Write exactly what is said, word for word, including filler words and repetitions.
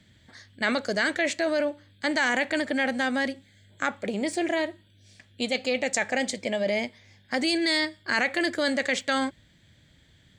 நமக்கு தான் கஷ்டம் வரும் அந்த அரக்கனுக்கு நடந்தா மாதிரி அப்படின்னு சொல்கிறாரு. இதை கேட்ட சக்கரம் சுற்றினவர், அது என்ன அரக்கனுக்கு வந்த கஷ்டம்?